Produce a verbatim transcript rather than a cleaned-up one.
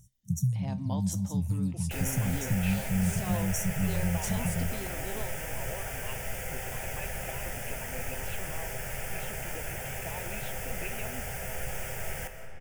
have multiple broods during the year. So there tends to be a little